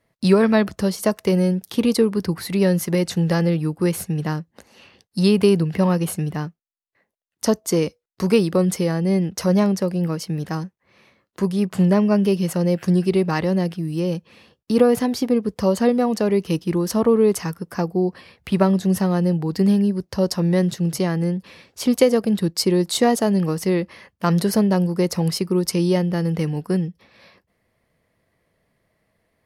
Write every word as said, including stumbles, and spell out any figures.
이월 말부터 시작되는 키리졸브 독수리 연습의 중단을 요구했습니다. 이에 대해 논평하겠습니다. 첫째, 북의 이번 제안은 전향적인 것입니다. 북이 북남 관계 개선의 분위기를 마련하기 위해 일월 삼십일부터 설명절을 계기로 서로를 자극하고 비방 중상하는 모든 행위부터 전면 중지하는 실제적인 조치를 취하자는 것을 남조선 당국에 정식으로 제의한다는 대목은